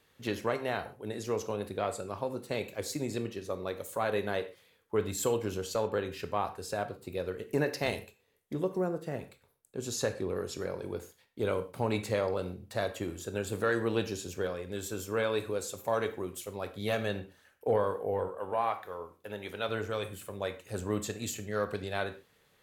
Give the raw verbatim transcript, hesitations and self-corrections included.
Just right now, when Israel's going into Gaza, and the hull of the tank, I've seen these images on like a Friday night where these soldiers are celebrating Shabbat, the Sabbath, together in a tank. You look around the tank. There's a secular Israeli with, you know, ponytail and tattoos, and there's a very religious Israeli, and there's an Israeli who has Sephardic roots from like Yemen or or Iraq, or and then you have another Israeli who's from like has roots in Eastern Europe or the United.